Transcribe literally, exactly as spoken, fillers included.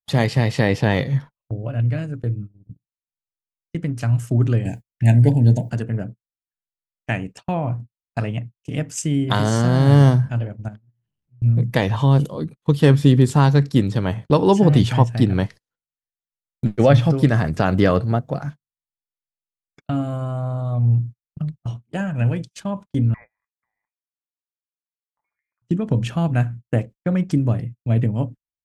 ใช่ใช่ใช่ใช่โอ้อันนั้นก็น่าจะเป็นที่เป็นจังก์ฟู้ดเลยอ่ะงั้นก็คงจะต้องอาจจะเป็นแบบไก่ทอดอะไรเงี้ย เค เอฟ ซี อ่พิซซ่าาอะไรแบบนั้นอืมไก่ทอดโอ้ยพวก เค เอฟ ซี พิซซ่าก็กินใช่ไหมแล้วแล้วปใช่กติชใช่ใช่ครับอบกินไหมหรือว่าชอบส่วนตัวกินอาหารจานเดียวมากกว่าเอ่อมันตอบยากนะว่าชอบกินคิดว่าผมชอบนะแต่ก็ไม่กินบ่อยหมายถึงว่า